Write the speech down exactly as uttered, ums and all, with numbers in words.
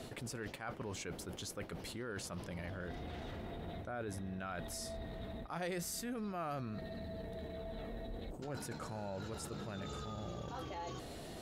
They're considered capital ships that just like appear or something, I heard. That is nuts. I assume, um... what's it called? What's the planet called? Okay.